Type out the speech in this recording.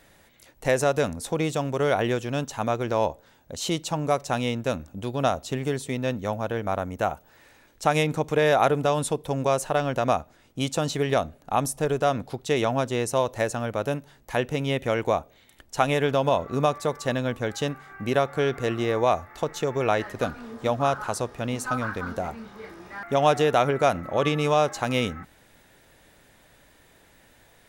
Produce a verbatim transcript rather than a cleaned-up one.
대사 등 소리 정보를 알려주는 자막을 넣어 시청각 장애인 등 누구나 즐길 수 있는 영화를 말합니다. 장애인 커플의 아름다운 소통과 사랑을 담아 이천십일 년 암스테르담 국제영화제에서 대상을 받은 달팽이의 별과 장애를 넘어 음악적 재능을 펼친 미라클 벨리에와 터치 오브 라이트 등 영화 다섯 편이 상영됩니다. 영화제 나흘간 어린이와 장애인,